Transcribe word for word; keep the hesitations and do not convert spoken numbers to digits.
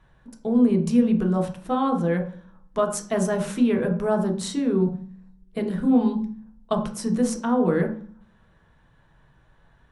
only a dearly beloved father, but, as I fear, a brother too, in whom, up to this hour,